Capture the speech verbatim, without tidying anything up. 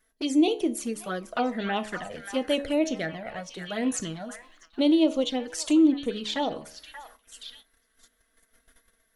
These naked sea slugs are hermaphrodites, yet they pair together, as do land snails, many of which have extremely pretty shells.